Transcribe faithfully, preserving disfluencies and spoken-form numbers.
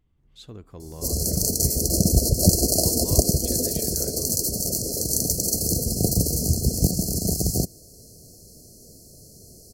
Sadakallahul azim. Allah Celle Celaluhu.